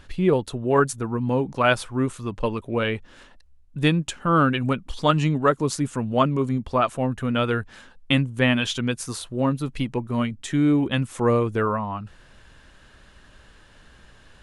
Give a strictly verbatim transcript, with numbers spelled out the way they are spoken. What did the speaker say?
peeled towards the remote glass roof of the public way, then turned and went plunging recklessly from one moving platform to another and vanished amidst the swarms of people going to and fro thereon.